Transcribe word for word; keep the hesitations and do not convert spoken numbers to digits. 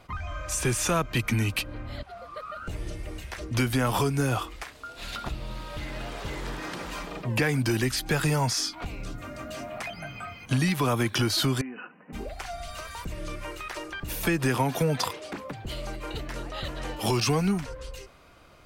C'est ça, pique-nique. Deviens runner. Gagne de l'expérience. Livre avec le sourire. Fais des rencontres. Rejoins-nous.